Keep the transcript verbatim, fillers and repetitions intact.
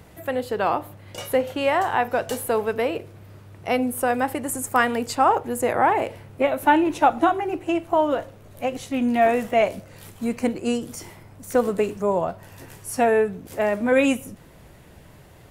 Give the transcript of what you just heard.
Finish it off. So here I've got the silver beet, and so Muffy, this is finely chopped, is that right? Yeah, finely chopped. Not many people actually know that you can eat silver beet raw. So uh, Marie's